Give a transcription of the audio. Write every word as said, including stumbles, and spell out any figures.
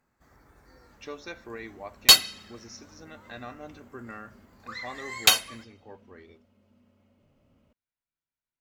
Joseph Ray Watkins was a citizen and an entrepreneur and founder of Watkins Incorporated.